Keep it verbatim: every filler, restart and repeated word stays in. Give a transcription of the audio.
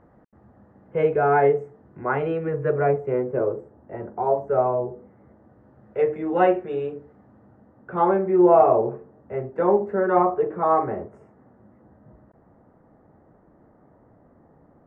Hey guys, my name is Zebrai Santos, and also, if you like me, comment below, and don't turn off the comments.